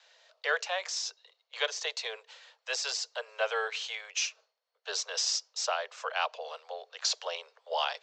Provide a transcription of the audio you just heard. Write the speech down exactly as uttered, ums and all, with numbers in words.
Air tags, you got to stay tuned. This is another huge business side for Apple, and we'll explain why.